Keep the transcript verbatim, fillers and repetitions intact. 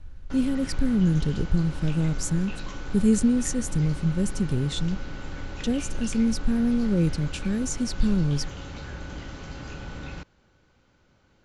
He had experimented upon Feather Upset with his new system of investigation, just as an inspiring orator tries his powers